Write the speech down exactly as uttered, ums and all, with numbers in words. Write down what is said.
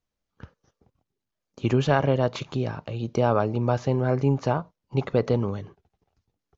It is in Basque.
Diru-sarrera txikia egitea baldin bazen baldintza, nik bete nuen.